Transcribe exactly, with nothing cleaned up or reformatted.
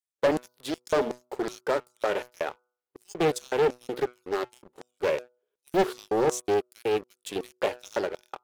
پنڈت جی کا منہ کھل کر کھڑا رہ گیا۔ بیچارے منتر پڑھنا بھول گئے۔ یہ خوف دیکھ کے جی نے کہنا لگا،